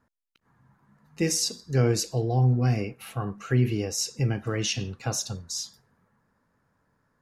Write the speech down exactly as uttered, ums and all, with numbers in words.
This goes a long way from previous immigration customs.